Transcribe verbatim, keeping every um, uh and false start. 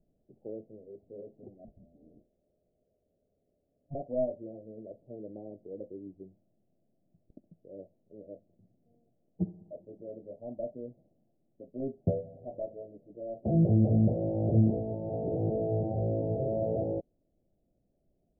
proportion, reportion, that's why I was young, man. That's kind of mind for whatever reason. So, yeah. That's a good the humbucker. The big humbucker on the cigar.